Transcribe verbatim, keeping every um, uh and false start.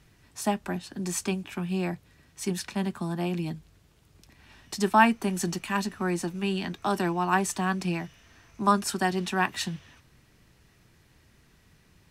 separate and distinct from here, seems clinical and alien. To divide things into categories of me and other while I stand here, months without interaction,